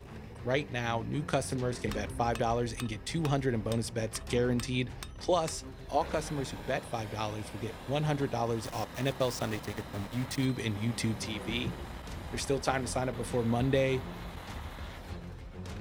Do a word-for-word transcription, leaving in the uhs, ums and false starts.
Right now, new customers can bet five dollars and get two hundred in bonus bets guaranteed. Plus, all customers who bet five dollars will get one hundred dollars off N F L Sunday Ticket from YouTube and YouTube T V. There's still time to sign up before Monday.